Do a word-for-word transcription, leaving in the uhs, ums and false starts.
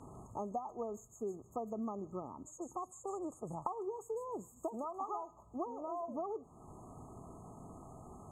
And that was to for the money grants. She's not suing you for that. Oh, yes, it is. That's no, no, no. Well, no. Well,